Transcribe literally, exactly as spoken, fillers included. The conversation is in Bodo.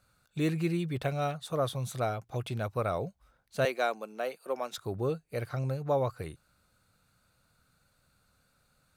लिरगिरि बिथाङा सरासनस्रा भावथिनाफोराव जायगा मोननाय रमान्सखौबो एरखांनो बावाखै।